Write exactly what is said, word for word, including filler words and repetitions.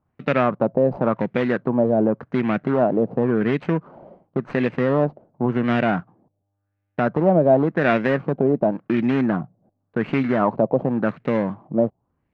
από τα τέσσερα κοπέλια του μεγαλοκτηματία Ελευθερίου Ρίτσου και της Ελευθερίας Βουζουναρά. Τα τρία μεγαλύτερα αδέρφια του ήταν η Νίνα το χίλια οκτακόσια ενενήντα οκτώ μέχρι